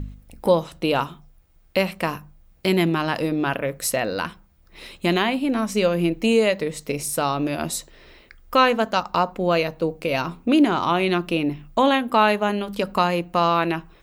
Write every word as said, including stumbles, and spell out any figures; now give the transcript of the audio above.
kohtia ehkä enemmällä ymmärryksellä. Ja näihin asioihin tietysti saa myös kaivata apua ja tukea. Minä ainakin olen kaivannut ja kaipaan